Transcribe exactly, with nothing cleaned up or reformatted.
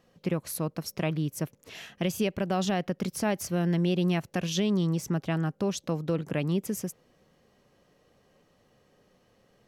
трехсот австралийцев. Россия продолжает отрицать свое намерение о вторжении, несмотря на то, что вдоль границы со